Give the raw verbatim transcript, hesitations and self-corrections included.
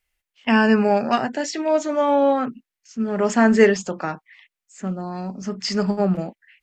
いやー、でも、わ私もその、そのロサンゼルスとか、その、そっちの方も